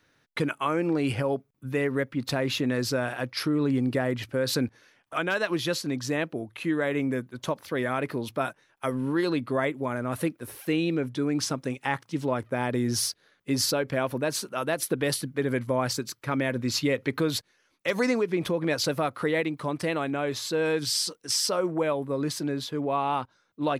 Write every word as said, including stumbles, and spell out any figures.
can only help their reputation as a, a truly engaged person. I know that was just an example, curating the, the top three articles, but a really great one. And I think the theme of doing something active like that is is so powerful. That's uh, that's the best bit of advice that's come out of this yet, because everything we've been talking about so far, creating content, I know serves so well the listeners who are like